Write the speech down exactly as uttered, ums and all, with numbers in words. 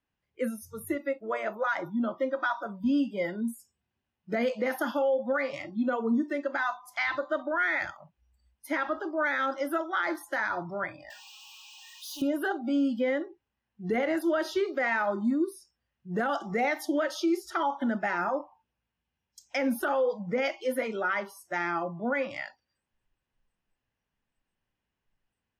is a specific way of life. You know, think about the vegans. They, that's a whole brand. You know, when you think about Tabitha Brown, Tabitha Brown is a lifestyle brand. She is a vegan. That is what she values. That's what she's talking about. And so that is a lifestyle brand.